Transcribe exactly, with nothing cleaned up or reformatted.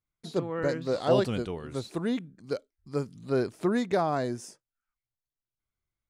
Doors. The, the, I Ultimate like the, Doors. The three the, the the three guys